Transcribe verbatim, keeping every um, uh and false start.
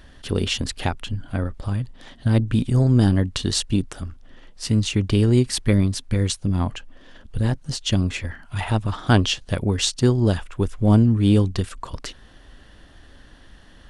"Congratulations, Captain," I replied, "and I'd be ill-mannered to dispute them, since your daily experience bears them out. But at this juncture, I have a hunch that we're still left with one real difficulty."